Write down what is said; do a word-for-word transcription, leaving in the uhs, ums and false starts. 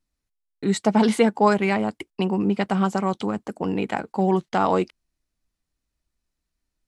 ystävällisiä koiria ja niin kuin mikä tahansa rotu, että kun niitä kouluttaa oikein